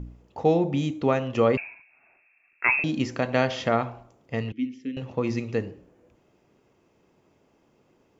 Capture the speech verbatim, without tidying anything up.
Koh Bee Tuan Joyce, Ali Iskandar Shah, and Vincent Hoisington.